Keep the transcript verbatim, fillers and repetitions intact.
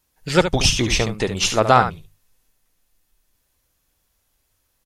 że puścił się tymi śladami.